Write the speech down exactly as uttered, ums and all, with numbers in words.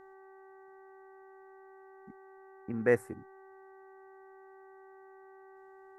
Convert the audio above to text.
Imbécil.